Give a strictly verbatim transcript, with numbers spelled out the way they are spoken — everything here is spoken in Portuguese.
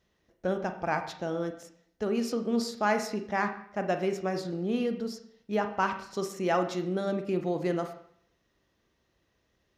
tanta prática antes. Então isso nos faz ficar cada vez mais unidos, e a parte social dinâmica envolvendo a